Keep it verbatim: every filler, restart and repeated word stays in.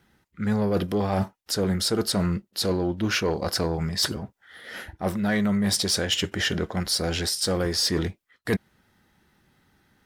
Milovať Boha celým srdcom, celou dušou a celou mysľou. A na inom mieste sa ešte píše dokonca, že z celej sily. Keď